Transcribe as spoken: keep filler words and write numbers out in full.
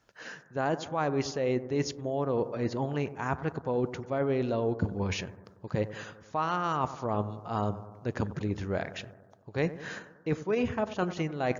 That's why we say this model is only applicable to very low conversion, okay, far from um, the complete reaction, okay. If we have something like